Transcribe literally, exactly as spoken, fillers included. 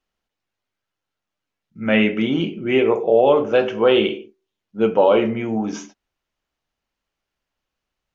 "Maybe we're all that way," the boy mused.